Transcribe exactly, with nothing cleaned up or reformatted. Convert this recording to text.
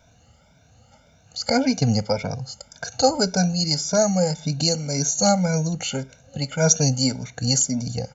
Скажите мне, пожалуйста, кто в этом мире самая офигенная и самая лучшая прекрасная девушка, если не я?